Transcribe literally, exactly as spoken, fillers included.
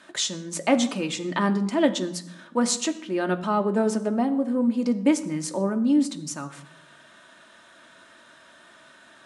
actions, education, and intelligence were strictly on a par with those of the men with whom he did business or amused himself.